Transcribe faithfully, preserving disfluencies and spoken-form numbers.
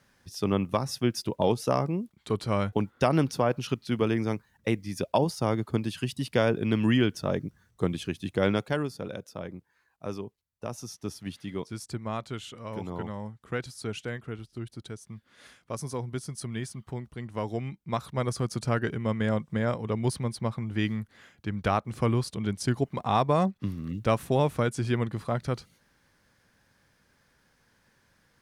sondern was willst du aussagen? Total. Und dann im zweiten Schritt zu überlegen, sagen, ey, diese Aussage könnte ich richtig geil in einem Reel zeigen, könnte ich richtig geil in einer Carousel-Ad zeigen. Also das ist das Wichtige. Systematisch auch, genau. genau. Creatives zu erstellen, Creatives durchzutesten. Was uns auch ein bisschen zum nächsten Punkt bringt, warum macht man das heutzutage immer mehr und mehr oder muss man es machen wegen dem Datenverlust und den Zielgruppen. Aber mhm. davor, falls sich jemand gefragt hat,